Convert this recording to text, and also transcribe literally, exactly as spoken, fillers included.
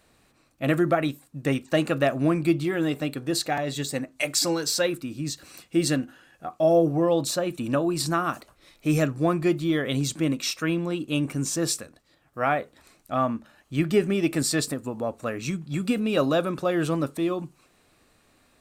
And everybody, they think of that one good year and they think of this guy as just an excellent safety. He's he's an all-world safety. No, he's not. He had one good year and he's been extremely inconsistent, right? Um, you give me the consistent football players. You you give me eleven players on the field,